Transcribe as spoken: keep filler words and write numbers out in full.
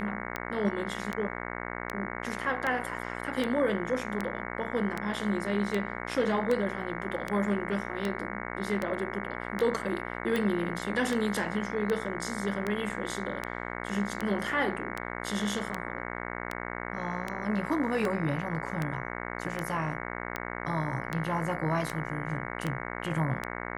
那我们其实就嗯，就是他大家他他可以默认你就是不懂，包括哪怕是你在一些社交规则上你不懂，或者说你对行业的一些了解不懂，你都可以，因为你年轻，但是你展现出一个很积极很愿意学习的就是那种态度，其实是很好的。哦，你会不会有语言上的困扰？就是在呃你知道在国外求职这这种